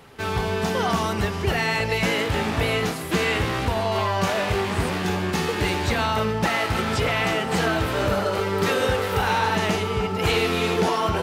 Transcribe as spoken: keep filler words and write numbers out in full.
On the planet of misfit boys, they jump at the chance of a good fight. If you wanna